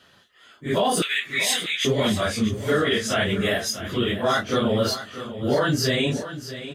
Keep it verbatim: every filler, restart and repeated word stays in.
We've also been recently joined by some very exciting guests, including rock journalist Warren Zane,